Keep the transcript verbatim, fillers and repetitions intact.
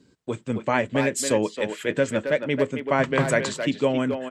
within five minutes. So if it doesn't affect me within five minutes, I just keep going.